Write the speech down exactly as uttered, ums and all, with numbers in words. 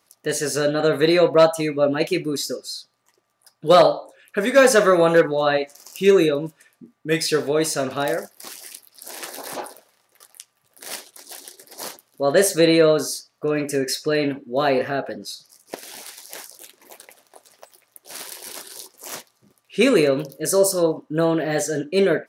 This is another video brought to you by Mikey Bustos. Well, have you guys ever wondered why helium makes your voice sound higher? Well, this video is going to explain why it happens. Helium is also known as an inert